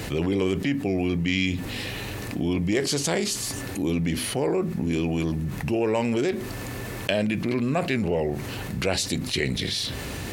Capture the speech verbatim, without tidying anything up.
The will of the people will be will be exercised, will be followed, we'll, we'll go along with it, and it will not involve drastic changes.